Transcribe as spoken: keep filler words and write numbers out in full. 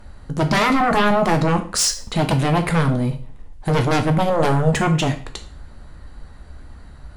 The Dad and Gran Dadlocks take it very calmly, and have never been known to object.